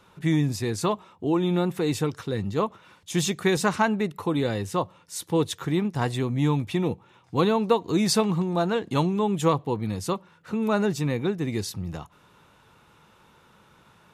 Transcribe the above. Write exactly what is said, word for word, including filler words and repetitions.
뷰인스에서 올인원 페이셜 클렌저, 주식회사 한빛코리아에서 스포츠크림 다지오 미용 비누, 원영덕 의성 흑마늘 영농조합법인에서 흑마늘 진액을 드리겠습니다.